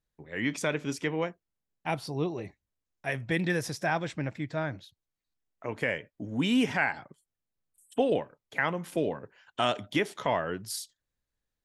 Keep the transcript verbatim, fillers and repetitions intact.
Are you excited for this giveaway? Absolutely. I've been to this establishment a few times. Okay. We have four, count them four, uh, gift cards